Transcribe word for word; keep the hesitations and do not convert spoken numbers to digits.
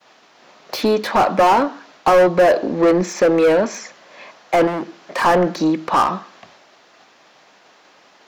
Thi Thoat Ba, Albert Winsemius, and Tan Gee Pa.